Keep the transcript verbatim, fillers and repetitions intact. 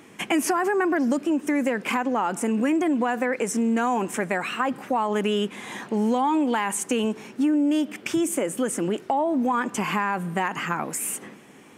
And so I remember looking through their catalogs, and Wind and Weather is known for their high quality, long lasting, unique pieces. Listen, we all want to have that house.